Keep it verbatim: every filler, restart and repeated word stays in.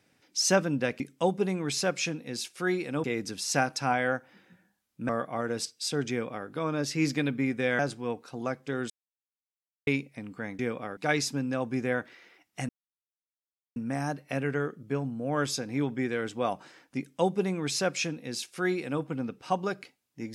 Seven Decades. The opening reception is free and decades of satire. Our artist Sergio Aragones, he's going to be there, as will collectors and Grangio R. Geisman, they'll be there. And Mad editor Bill Morrison, he will be there as well. The opening reception is free and open to the public.